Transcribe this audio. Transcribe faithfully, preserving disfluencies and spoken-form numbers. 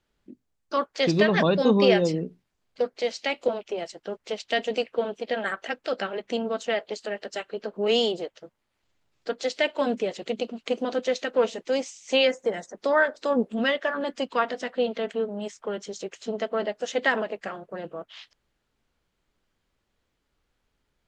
তোর চেষ্টা সেগুলো না হয়তো কমতি হয়ে আছে, যাবে। তোর চেষ্টায় কমতি আছে, তোর চেষ্টা যদি কমতিটা না থাকতো তাহলে তিন বছর অ্যাটলিস্ট তোর একটা চাকরি তো হয়েই যেত। তোর চেষ্টায় কমতি আছে, তুই ঠিক ঠিক মতো চেষ্টা করিস না, তুই সিরিয়াসলি আসছে তোর তোর ঘুমের কারণে তুই কয়টা চাকরি ইন্টারভিউ মিস করেছিস একটু চিন্তা করে দেখতো, সেটা আমাকে কাউন্ট করে বল।